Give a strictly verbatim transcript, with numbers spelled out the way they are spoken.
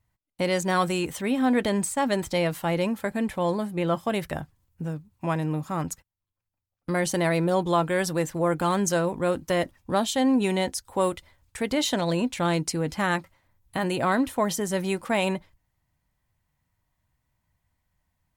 It is now the three hundred seventh day of fighting for control of Bilohorivka, the one in Luhansk. Mercenary mill bloggers with Wargonzo wrote that Russian units, quote, traditionally tried to attack, and the armed forces of Ukraine